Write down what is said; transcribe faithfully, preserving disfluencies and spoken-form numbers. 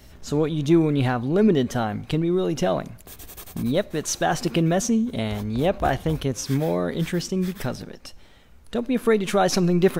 So what you do when you have limited time can be really telling. Yep, it's spastic and messy, and yep, I think it's more interesting because of it. Don't be afraid to try something different.